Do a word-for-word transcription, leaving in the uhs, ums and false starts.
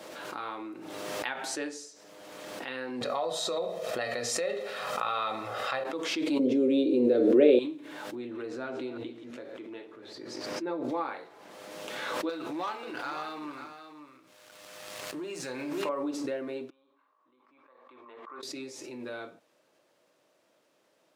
um, abscess, and also, like I said, um, hypoxic injury in the brain will result in defective necrosis. Now, why? Well, one um, reason for which there may be defective necrosis in the